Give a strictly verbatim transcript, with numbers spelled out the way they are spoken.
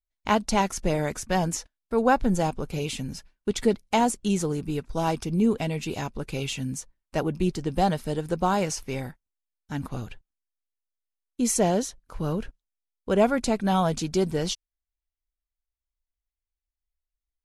Add taxpayer expense for weapons applications, which could as easily be applied to new energy applications that would be to the benefit of the biosphere." Unquote. He says, quote, "Whatever technology did this